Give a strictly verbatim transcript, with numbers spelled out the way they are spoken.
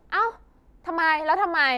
เอ้าทำไมแล้วทำไม